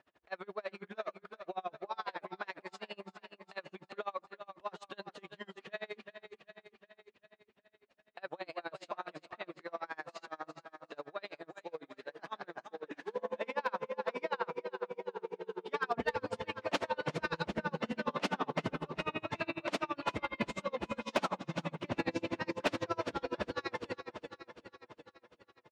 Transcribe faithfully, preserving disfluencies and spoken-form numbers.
everywhere you look, worldwide magazines, every blog, Boston to U K, everywhere, son, pimp your ass, son, they're waiting for you, they're coming for you. Yeah, yeah, yeah, yeah, yo, loudspeaker, tell them how to blow, no, no, believe us on the super show,